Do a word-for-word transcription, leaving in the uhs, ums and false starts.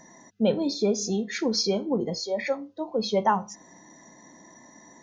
每位学习数学、物理的学生都会学到